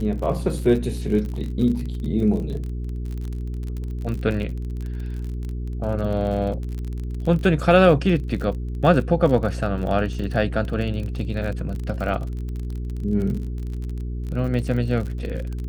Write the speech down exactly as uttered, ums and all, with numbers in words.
やっぱ朝ストレッチするっていいって言うもんね。本当に。あのー、本当に体を起きるっていうか、まずポカポカしたのもあるし、体幹トレーニング的なやつもあったから、うん。それもめちゃめちゃ良くて、